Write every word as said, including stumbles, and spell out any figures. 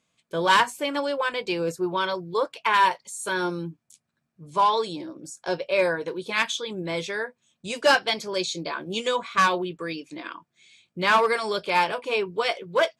The last thing that we want to do is we want to look at some volumes of air that we can actually measure. You've got ventilation down. You know how we breathe now. Now we're going to look at, okay, what, what